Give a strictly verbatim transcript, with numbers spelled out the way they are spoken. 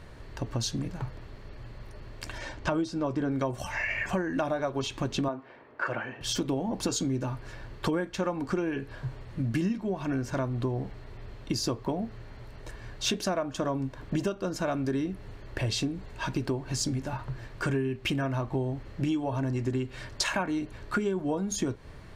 덮었습니다. 다윗은 어디론가 훨훨 날아가고 싶었지만 그럴 수도 없었습니다. 도액처럼 그를 밀고 하는 사람도 있었고 십사람처럼 믿었던 사람들이 배신하기도 했습니다. 그를 비난하고 미워하는 이들이 차라리 그의 원수였